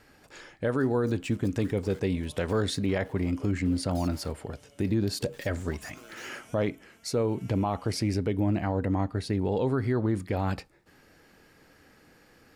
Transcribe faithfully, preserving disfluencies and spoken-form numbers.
Every word that you can think of that they use, diversity, equity, inclusion, and so on and so forth. They do this to everything, right? So democracy is a big one, our democracy. Well, over here we've got